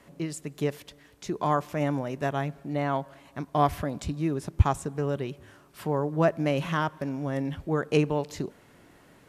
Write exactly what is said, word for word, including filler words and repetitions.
is the gift to our family that I now am offering to you as a possibility for what may happen when we're able to